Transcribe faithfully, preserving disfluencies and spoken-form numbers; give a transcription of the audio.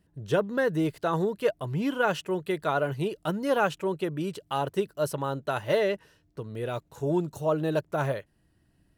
जब मैं देखता हूँ कि अमीर राष्ट्रों के कारण ही अन्य राष्ट्रों के बीच आर्थिक असमानता है तो मेरा खून खौलने लगता है।